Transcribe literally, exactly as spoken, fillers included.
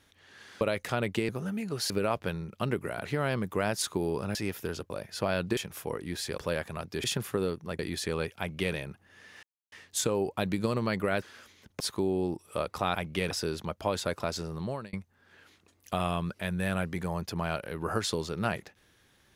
But I kind of gave, well, let me go save it up in undergrad. Here I am at grad school, and I see if there's a play. So I auditioned for it, U C L A play. I can audition for the, like at U C L A, I get in. So I'd be going to my grad school uh, class, I get classes, my poli-sci classes in the morning, um, and then I'd be going to my uh, rehearsals at night.